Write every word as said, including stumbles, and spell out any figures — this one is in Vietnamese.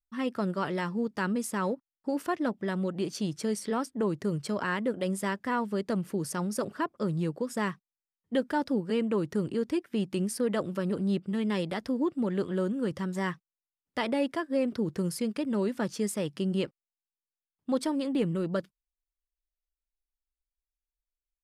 hay còn gọi là Hu tám mươi sáu, Hũ Phát Lộc là một địa chỉ chơi slot đổi thưởng châu Á được đánh giá cao với tầm phủ sóng rộng khắp ở nhiều quốc gia. Được cao thủ game đổi thưởng yêu thích vì tính sôi động và nhộn nhịp, nơi này đã thu hút một lượng lớn người tham gia. Tại đây các game thủ thường xuyên kết nối và chia sẻ kinh nghiệm. Một trong những điểm nổi bật